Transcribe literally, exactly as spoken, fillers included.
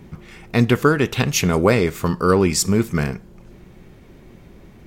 and divert attention away from Early's movement.